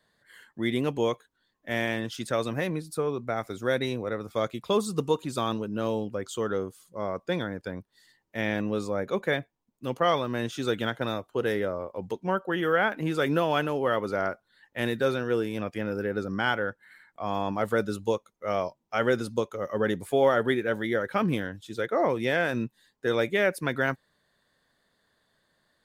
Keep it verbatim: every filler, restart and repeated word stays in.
reading a book, and she tells him, hey, Mizuto, the bath is ready, whatever the fuck. He closes the book he's on with no like sort of uh, thing or anything, and was like, okay, no problem. And she's like, you're not gonna put a uh, a bookmark where you're at? And he's like, no, I know where I was at, and it doesn't really, you know, at the end of the day, it doesn't matter. Um, I've read this book. Uh, I read this book already before. I read it every year I come here. And she's like, oh yeah, and they're like, yeah, it's my grandpa.